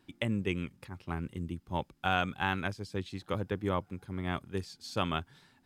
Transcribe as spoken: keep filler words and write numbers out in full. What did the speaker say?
ending Catalan indie pop. Um, and as I said, she's got her debut album coming out this summer.